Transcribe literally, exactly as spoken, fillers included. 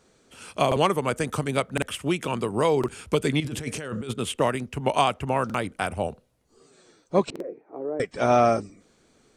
Uh, one of them, I think, coming up next week on the road, but they need to take care of business starting tom- uh, tomorrow night at home. Okay, all right. Uh,